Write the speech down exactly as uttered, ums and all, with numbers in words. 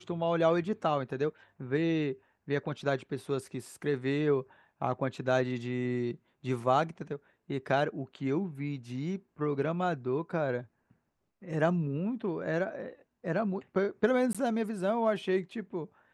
costuma olhar o edital, entendeu? Ver, ver a quantidade de pessoas que se inscreveu, a quantidade de, de vaga, entendeu? E, cara, o que eu vi de programador, cara, era muito, era, era muito, pe- pelo menos na minha visão, eu achei que, tipo.